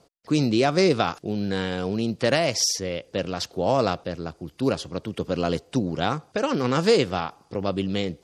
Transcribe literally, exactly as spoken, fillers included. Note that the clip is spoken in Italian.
Quindi aveva un, un interesse per la scuola, per la cultura, soprattutto per la lettura, però non aveva probabilmente